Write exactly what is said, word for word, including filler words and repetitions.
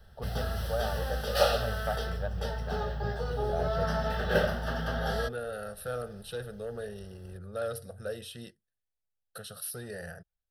كنت شوية عليه بس هو ما ينفعش يغني انا فعلا شايف ان هو ما ي... لا يصلح لاي شيء كشخصيه يعني.